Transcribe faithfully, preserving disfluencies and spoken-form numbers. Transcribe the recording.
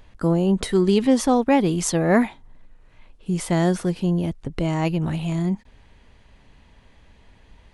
"Going to leave us already, sir?" he says, looking at the bag in my hand.